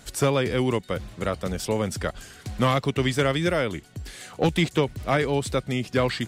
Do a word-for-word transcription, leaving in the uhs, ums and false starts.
v celej Európe, vrátane Slovenska. No a ako to vyzerá v Izraeli? O týchto aj o ostatných ďalších